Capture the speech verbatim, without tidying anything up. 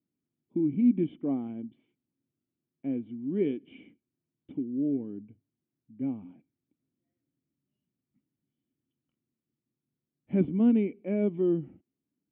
who he describes as rich toward God. Has money ever